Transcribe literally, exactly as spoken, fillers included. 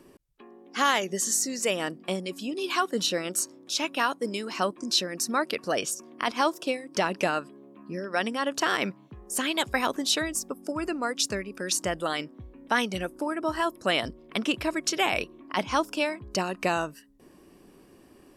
Hi, this is Suzanne, and if you need health insurance, check out the new health insurance marketplace at healthcare dot gov. You're running out of time. Sign up for health insurance before the March thirty-first deadline. Find an affordable health plan and get covered today at healthcare dot gov.